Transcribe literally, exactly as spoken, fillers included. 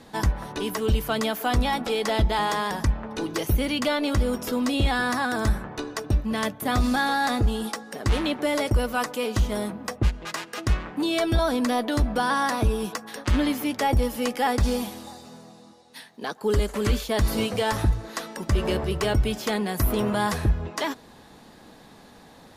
Hivi ulifanya fanyaje dada? Ujasiri gani uliutumia? Natamani na mimi nipelekwe vacation. Nyie mloenda Dubai, mlifikaje fikaje? Na kule kulisha twiga, kupiga piga picha na simba.